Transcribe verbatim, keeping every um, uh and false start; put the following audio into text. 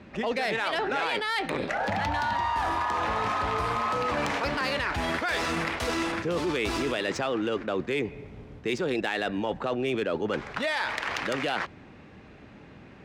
Ok. Lên ơi. Anh ơi. Bắt tay cái nào. Thưa quý vị, như vậy là sau lượt đầu tiên, tỷ số hiện tại là một không nghiêng về đội của mình. Yeah. Đúng chưa?